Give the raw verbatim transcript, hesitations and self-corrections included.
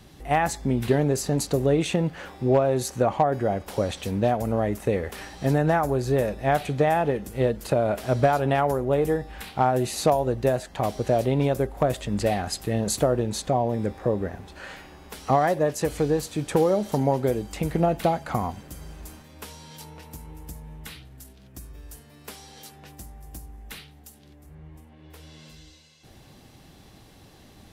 Asked me during this installation was the hard drive question, that one right there. And then that was it. After that, it, it uh, about an hour later, I saw the desktop without any other questions asked, and it started installing the programs. Alright, that's it for this tutorial. For more, go to Tinkernut dot com.